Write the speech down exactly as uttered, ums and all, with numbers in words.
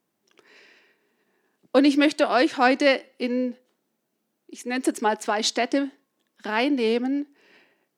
Und ich möchte euch heute in, ich nenne es jetzt mal zwei Städte reinnehmen,